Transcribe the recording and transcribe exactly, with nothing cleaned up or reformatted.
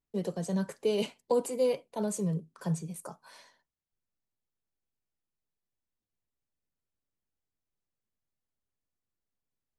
るとかじゃなくて、お家で楽しむ感じですか？